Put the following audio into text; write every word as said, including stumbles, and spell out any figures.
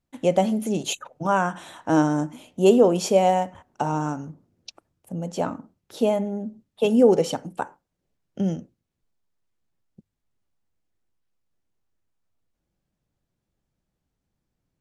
也担心自己穷啊，嗯、也有一些啊、怎么讲偏偏右的想法，嗯。